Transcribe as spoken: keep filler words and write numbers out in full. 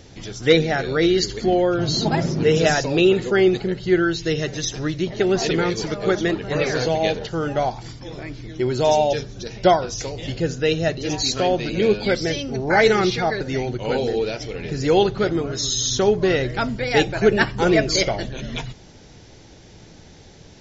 They had raised floors, they had mainframe computers, they had just ridiculous amounts of equipment, and it was all turned off. It was all dark because they had installed the new equipment right on top of the old equipment. Because the old equipment was so big, they couldn't uninstall it.